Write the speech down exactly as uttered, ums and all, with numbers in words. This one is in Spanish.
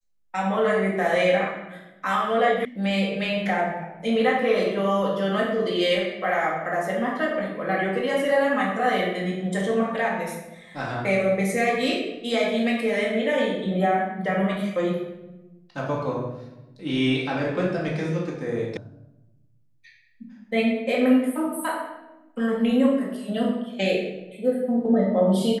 amo la gritadera, amo la lluvia, me, me encanta. Y mira que yo, yo no estudié para, para ser maestra de preescolar, yo quería ser la maestra de, de de muchachos más grandes, Ajá. pero empecé allí y allí me quedé, mira, y, y ya, ya no me quiero ir. ¿A poco? Y a ver, cuéntame, ¿qué es lo que te... Me, eh, me encanta con los niños pequeños que ellos son como esponjitas